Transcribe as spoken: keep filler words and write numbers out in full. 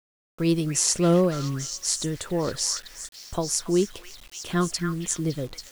breathing slow and stertorous, pulse weak, countenance livid.